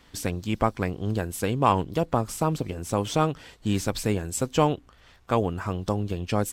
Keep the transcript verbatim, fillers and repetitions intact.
成二百零五人死亡，一百三十人受傷，二十四人失蹤。救援行動仍在